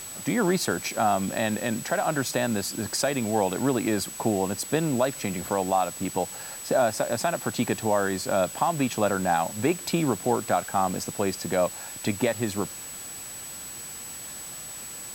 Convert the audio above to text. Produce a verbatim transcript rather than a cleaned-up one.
do your research um, and, and try to understand this exciting world. It really is cool, and it's been life-changing for a lot of people. Uh, sign up for Teeka Tiwari's uh, Palm Beach letter now. big t report dot com is the place to go to get his report.